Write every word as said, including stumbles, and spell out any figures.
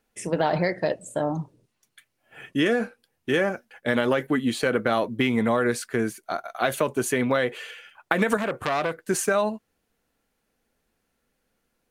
without haircuts. So yeah, yeah. And I like what you said about being an artist, because I, I felt the same way. I never had a product to sell.